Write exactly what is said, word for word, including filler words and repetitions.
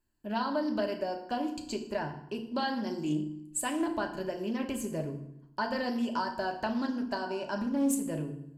ರಾವಲ್ ಬರೆದ ಕಲ್ಟ್ ಚಿತ್ರ ಇಕ್ಬಾಲ್‌ನಲ್ಲಿ ಸಣ್ಣ ಪಾತ್ರದಲ್ಲಿ ನಟಿಸಿದರು, ಅದರಲ್ಲಿ ಆತ ತಮ್ಮನ್ನು ತಾವೇ ಅಭಿನಯಿಸಿದರು.